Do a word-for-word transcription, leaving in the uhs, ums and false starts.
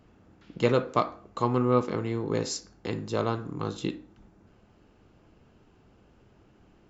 Gallop Park Commonwealth Avenue West and Jalan Masjid